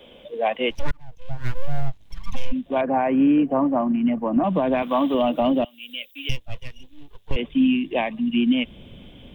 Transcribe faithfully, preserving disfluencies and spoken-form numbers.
ဆိုတာတဲ့ဘာသာရေးခေါင်းဆောင်နေနဲ့ပေါ့နော်ဘာသာပေါင်းစုံခေါင်းဆောင်နေနဲ့ပြီးတဲ့အခါကျလူမှုအဖွဲ့အစည်းကလူတွေနဲ့